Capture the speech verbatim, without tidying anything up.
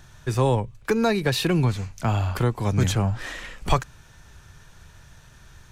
그래서 끝나기가 싫은 거죠. 아, 그럴 것 같네요. 그렇죠. 박